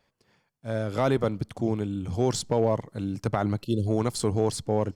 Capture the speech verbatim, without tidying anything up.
آه غالبا بتكون الهورس باور تبع الماكينة هو نفسه الهورس باور